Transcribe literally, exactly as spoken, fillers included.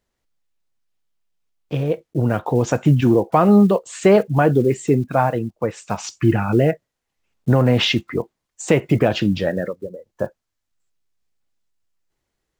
È una cosa, ti giuro, quando se mai dovessi entrare in questa spirale, non esci più. Se ti piace il genere, ovviamente.